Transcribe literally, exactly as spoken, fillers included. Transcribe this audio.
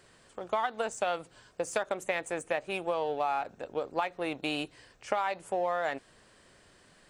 Regardless of the circumstances that he will uh, that will likely be tried for, and